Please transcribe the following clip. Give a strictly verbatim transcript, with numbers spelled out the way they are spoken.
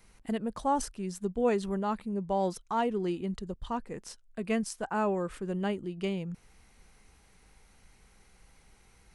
and at McCloskey's the boys were knocking the balls idly into the pockets against the hour for the nightly game.